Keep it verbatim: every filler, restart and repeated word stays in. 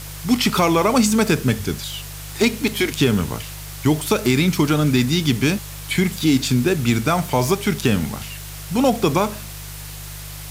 Bu çıkarlara mı hizmet etmektedir? Tek bir Türkiye mi var? Yoksa Erinç Hoca'nın dediği gibi Türkiye içinde birden fazla Türkiye mi var? Bu noktada